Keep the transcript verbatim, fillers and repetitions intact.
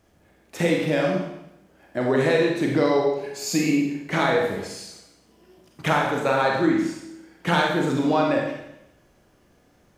take him, and we're headed to go see Caiaphas. Caiaphas, the high priest. Caiaphas is the one that